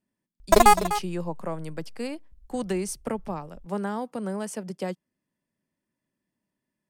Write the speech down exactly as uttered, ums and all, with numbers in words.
Її чи його кровні батьки кудись пропали. Вона опинилася в дитячій